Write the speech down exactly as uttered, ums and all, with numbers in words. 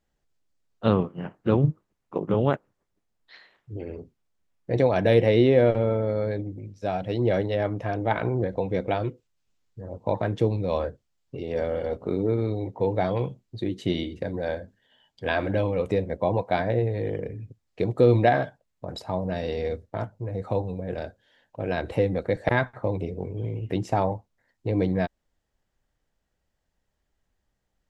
Ừ nhỉ, đúng, cũng đúng ạ. Ừ. Nói chung ở đây thấy ờ, giờ thấy nhiều anh em than vãn về công việc lắm. Ờ, khó khăn chung rồi thì ờ, cứ cố gắng duy trì xem là làm ở đâu đầu tiên phải có một cái kiếm cơm đã, còn sau này phát hay không hay là có làm thêm được cái khác không thì cũng tính sau, nhưng mình